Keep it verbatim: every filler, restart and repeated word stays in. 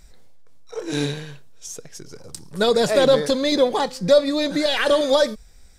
Sexist ass. No, that's hey, not man. Up to me to watch W N B A. I don't like